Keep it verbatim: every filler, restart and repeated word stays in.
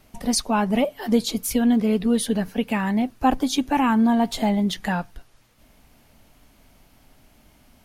Altre squadre, ad eccezione delle due sudafricane, parteciperanno alla Challenge Cup.